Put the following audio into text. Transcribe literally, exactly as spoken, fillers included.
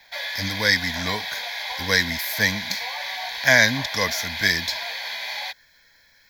in the way we look, the way we think, and, God forbid,